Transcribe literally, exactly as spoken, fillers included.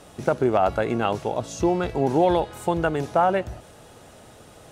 La mobilità privata in auto assume un ruolo fondamentale